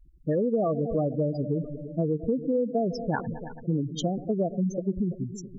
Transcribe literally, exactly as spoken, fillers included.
Very well, replied Rosalie. I will take your advice, Captain, and enchant the weapons of the Pinkies.